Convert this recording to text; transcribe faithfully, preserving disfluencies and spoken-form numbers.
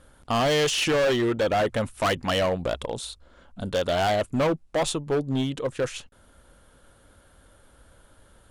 I assure you that I can fight my own battles, and that I have no possible need of yours.